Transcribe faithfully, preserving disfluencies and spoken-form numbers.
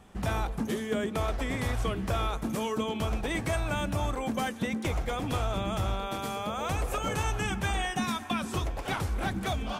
ಐನಾತಿ ಸೊಂಟ ನೋಡೋ ಮಂದಿಗೆಲ್ಲ ನೂರು ಬಾಟ್ಲಿ ಕಿಕ್ಕಮ್ಮ ಸುಡನೆ ಬೇಡ ಬಸುಕ್ಕ ರಕ್ಕಮ್ಮ